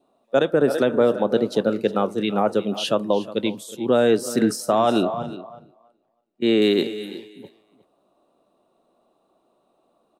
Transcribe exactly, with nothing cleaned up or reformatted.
प्यारे प्यारे इस्लाम भाई और मदनी चैनल के नाज़रीन, आज हम इंशाअल्लाह करीम सूरह ज़िलज़ाल के